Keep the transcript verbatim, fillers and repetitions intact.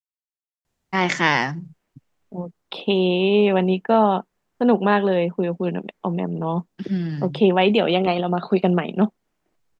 ได้ค่ะโอเควันนี้ก็สนุกมากเลยคุยกับคุณออมแอมเนาะอืโอเคมไว้เดี๋ยวยังไงเรามาคุยกันใหม่เนาะ